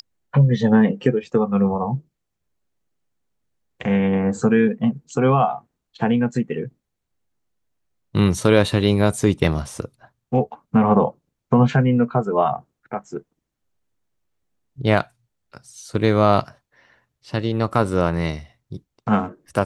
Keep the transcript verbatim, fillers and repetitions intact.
トイレじゃないけど人が乗るもの。えー、それ、え、それは、車輪がついてる？うん、それは車輪がついてます。お、なるほど。その車輪の数はふたつ。いや、それは、車輪の数はね、いうん。二